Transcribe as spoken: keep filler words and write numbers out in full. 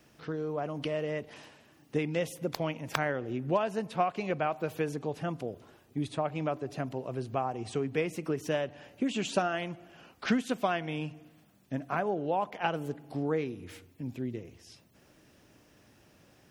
crew. I don't get it. They missed the point entirely. He wasn't talking about the physical temple. He was talking about the temple of his body. So he basically said, here's your sign, crucify me, and I will walk out of the grave in three days.